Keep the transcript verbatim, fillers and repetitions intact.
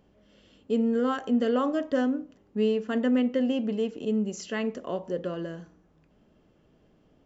In, lo- in the longer term, we fundamentally believe in the strength of the dollar.